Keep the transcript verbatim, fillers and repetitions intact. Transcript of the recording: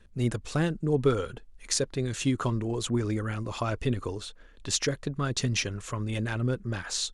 Neither plant nor bird, excepting a few condors wheeling around the higher pinnacles, distracted my attention from the inanimate mass